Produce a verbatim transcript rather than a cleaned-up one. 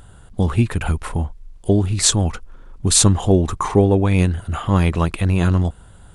All he could hope for, all he sought, was some hole to crawl away in and hide like any animal.